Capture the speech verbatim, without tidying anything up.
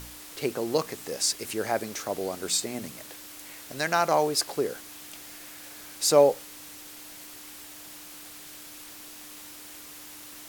take a look at this if you're having trouble understanding it. And they're not always clear. So